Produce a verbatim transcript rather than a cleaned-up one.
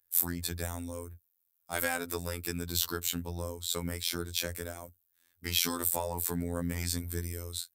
free to download. I've added the link in the description below, so make sure to check it out. Be sure to follow for more amazing videos.